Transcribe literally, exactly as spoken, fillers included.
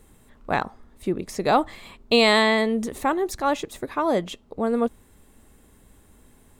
well, a few weeks ago, and found him scholarships for college. One of the most